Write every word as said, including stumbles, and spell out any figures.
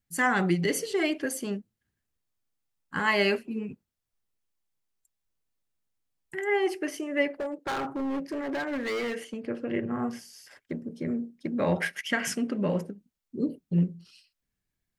sabe? Desse jeito, assim. Ai, aí eu fui. É, tipo assim, veio com um papo muito nada a ver, assim, que eu falei, nossa, que, que, que bosta, que assunto bosta. Enfim.